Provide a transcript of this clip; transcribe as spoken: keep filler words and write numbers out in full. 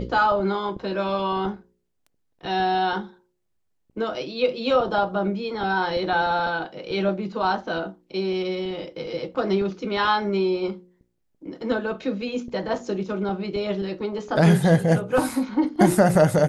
o no, però eh, no, io, io da bambina era- ero abituata e, e poi negli ultimi anni n- non le ho più viste, adesso ritorno a vederle, quindi è stato un ciclo proprio.